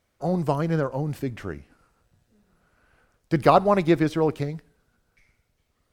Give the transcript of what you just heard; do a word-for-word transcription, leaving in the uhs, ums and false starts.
own vine and their own fig tree. Did God want to give Israel a king?